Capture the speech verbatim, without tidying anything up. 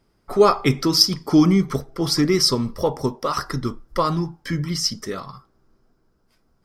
Aqua est aussi connu pour posséder son propre parc de panneaux publicitaires.